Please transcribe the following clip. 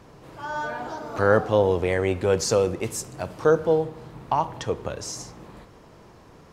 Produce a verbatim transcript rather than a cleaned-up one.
Purple. Purple, very good. So it's a purple octopus.